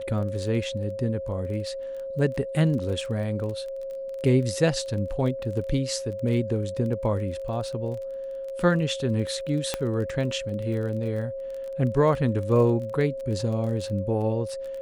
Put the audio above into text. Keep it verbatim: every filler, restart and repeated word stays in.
conversation at dinner parties led to endless wrangles, gave zest and point to the peace that made those dinner parties possible, furnished an excuse for retrenchment here and there, and brought into vogue great bazaars and balls